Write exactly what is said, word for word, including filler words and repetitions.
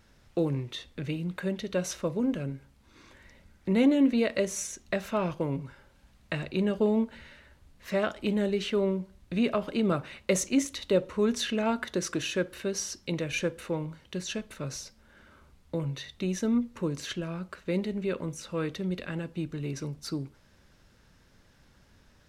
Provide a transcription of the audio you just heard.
Und wen könnte das verwundern? Nennen wir es Erfahrung, Erinnerung, Verinnerlichung, wie auch immer. Es ist der Pulsschlag des Geschöpfes in der Schöpfung des Schöpfers. Und diesem Pulsschlag wenden wir uns heute mit einer Bibellesung zu.